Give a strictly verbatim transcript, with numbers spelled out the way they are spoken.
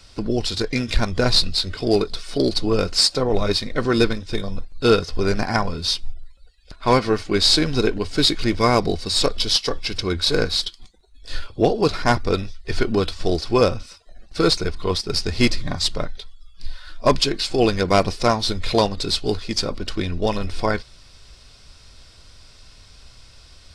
the water to incandescence and call it to fall to Earth, sterilizing every living thing on Earth within hours. However, if we assume that it were physically viable for such a structure to exist, what would happen if it were to fall to Earth? Firstly, of course, there's the heating aspect. Objects falling about a thousand kilometers will heat up between one and five